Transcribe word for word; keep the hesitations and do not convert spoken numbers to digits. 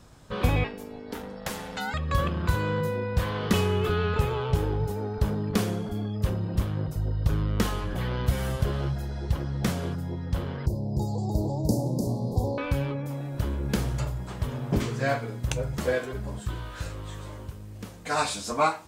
What's happening? That's bad. Gosh, it's about.